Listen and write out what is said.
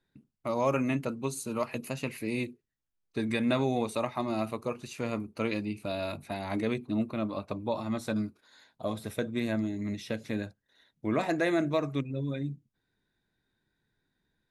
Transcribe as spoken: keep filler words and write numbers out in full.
حوار ان انت تبص الواحد فشل في ايه تتجنبه، صراحة ما فكرتش فيها بالطريقة دي، ف... فعجبتني، ممكن ابقى اطبقها مثلا او استفاد بيها من, من الشكل ده. والواحد دايما برضو اللي هو ايه.